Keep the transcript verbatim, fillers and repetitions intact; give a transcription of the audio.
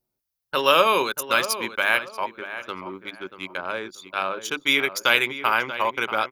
Hello, it's nice to be back talking some movies with you guys. Uh, it should be an exciting time talking about